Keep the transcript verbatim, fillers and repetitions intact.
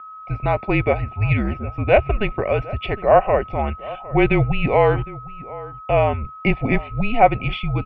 does not play by his leaders. And so that's something for us to check our hearts on, whether we are, um, if if we have an issue with